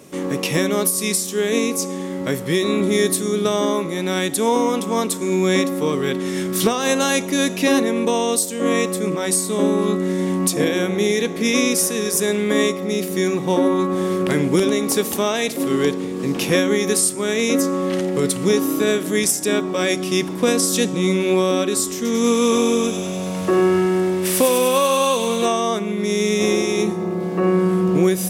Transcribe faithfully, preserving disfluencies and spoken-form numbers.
I cannot see straight. I've been here too long and I don't want to wait for it. Fly like a cannonball straight to my soul. Tear me to pieces and make me feel whole. I'm willing to fight for it and carry this weight, but with every step I keep questioning what is true. Fall on me with